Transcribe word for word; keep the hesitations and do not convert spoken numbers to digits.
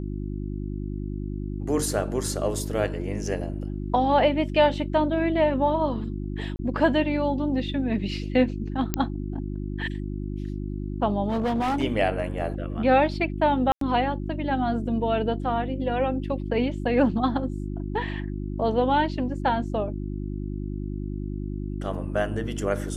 Bursa, Bursa, Avustralya, Yeni Zelanda. Aa evet gerçekten de öyle. Wow. Bu kadar iyi olduğunu düşünmemiştim. Tamam o zaman. Bildiğim yerden geldi ama. Gerçekten ben hayatta bilemezdim bu arada. Tarihle aram çok da iyi sayılmaz. O zaman şimdi sen sor. Tamam, ben de bir coğrafya